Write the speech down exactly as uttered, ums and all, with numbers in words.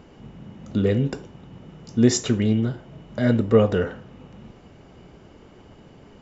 Lind, Listerine and Brother.